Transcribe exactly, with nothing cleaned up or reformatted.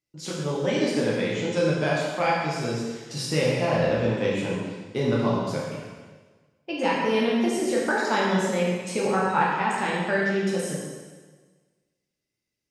sort of the latest innovations and the best practices to stay ahead of innovation in the public sector. Exactly. And if this is your first time listening to our podcast, I encourage you to subscribe